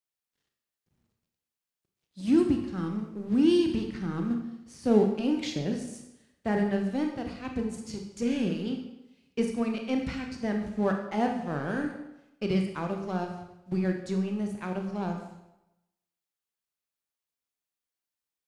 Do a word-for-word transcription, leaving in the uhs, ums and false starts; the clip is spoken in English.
You become, we become so anxious that an event that happens today is going to impact them forever. It is out of love. We are doing this out of love.